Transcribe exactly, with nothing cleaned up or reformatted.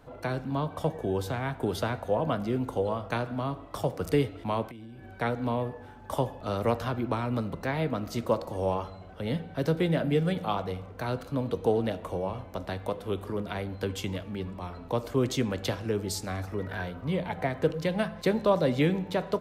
កើតមកខុសគ្រួសារគ្រួសារក្របានយើងក្រកើតមកខុសប្រទេសមកពីកើតមកខុសរដ្ឋាភិបាលមិនប្រកែបានជាគាត់ក្រឃើញទេហើយទៅពេលអ្នកមានវិញអត់ទេកើតក្នុងតកូលអ្នកក្រប៉ុន្តែគាត់ធ្វើខ្លួនឯងទៅជាអ្នកមានបានគាត់ធ្វើជាម្ចាស់លើវាសនាខ្លួនឯងនេះអាការគិតអញ្ចឹងណាអញ្ចឹងតោះតែយើងចាត់ទុក